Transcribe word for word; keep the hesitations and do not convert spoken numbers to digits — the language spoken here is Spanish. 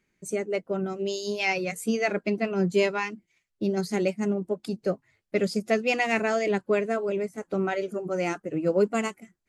la economía y así de repente nos llevan y nos alejan un poquito. Pero si estás bien agarrado de la cuerda, vuelves a tomar el rumbo de, ah, pero yo voy para acá.